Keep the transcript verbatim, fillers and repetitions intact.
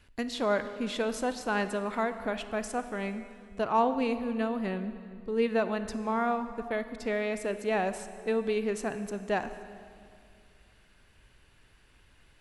In short, he shows such signs of a heart crushed by suffering that all we who know him believe that when tomorrow the fair Quiteria says yes, it will be his sentence of death.